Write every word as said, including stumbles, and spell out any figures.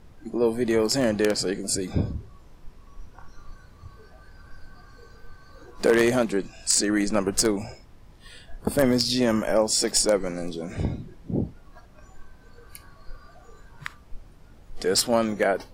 little videos here and there so you can see. thirty-eight hundred series number two, famous G M L sixty-seven engine. This one got